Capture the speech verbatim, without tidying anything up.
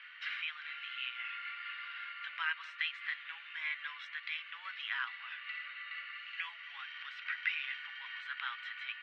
feeling in the air. The Bible states that no man knows the day nor the hour. No one was prepared for what was about to take place.